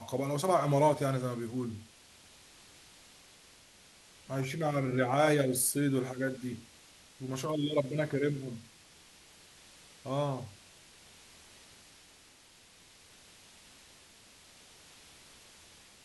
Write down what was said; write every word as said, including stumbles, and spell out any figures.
قبائل او سبع امارات يعني زي ما بيقولوا، عايشين على الرعايه والصيد والحاجات دي، وما شاء الله ربنا كرمهم. اه.